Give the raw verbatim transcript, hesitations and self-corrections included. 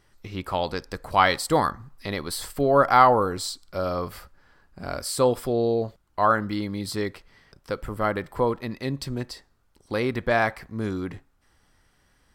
He called it The Quiet Storm, and it was four hours of uh, soulful R and B music that provided, quote, an intimate, laid-back mood.